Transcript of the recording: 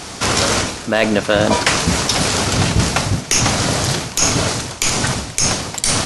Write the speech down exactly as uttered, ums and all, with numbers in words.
Magnified.